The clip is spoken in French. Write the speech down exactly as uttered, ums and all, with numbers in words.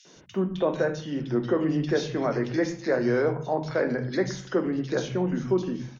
Toute tentative de communication avec l'extérieur entraîne l'excommunication du fautif.